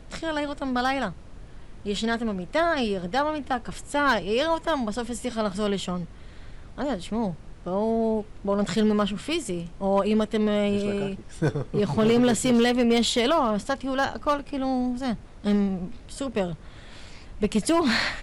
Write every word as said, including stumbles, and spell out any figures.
התחילה להעיר אותם בלילה. היא ישנה אותם במיטה, היא ירדה במיטה, קפצה, היא העירה אותם, בסוף הצליחה לחזור לישון. אני תשמעו, בואו, בואו נתחיל ממשהו פיזי, או אם אתם יכולים לשים לב אם יש, לא, עשיתי אולי, הכל כאילו, זה, הם סופר. בקיצור,